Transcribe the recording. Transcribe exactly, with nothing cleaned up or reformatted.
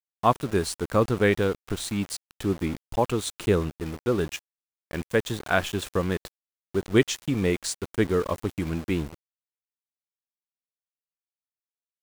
After this, the cultivator proceeds to the potter's kiln in the village and fetches ashes from it, with which he makes the figure of a human being.